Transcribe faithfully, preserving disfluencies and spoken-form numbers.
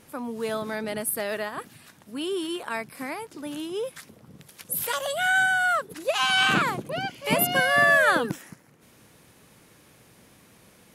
from Willmar, Minnesota. We are currently setting up! Yeah! Fist pump!